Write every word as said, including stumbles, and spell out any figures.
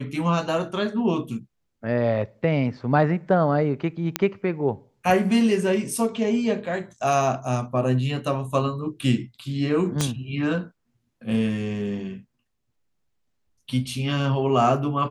tem um radar atrás do outro. É, tenso. Mas então, aí, o que que, que que pegou? Aí, beleza, aí, só que aí a, car- a, a paradinha tava falando o quê? Que eu Hum, tinha, é, que tinha rolado uma